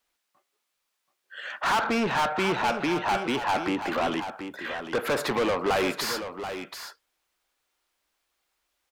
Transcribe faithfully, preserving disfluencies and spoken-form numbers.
Happy, happy, happy, happy, happy Diwali, the festival of lights.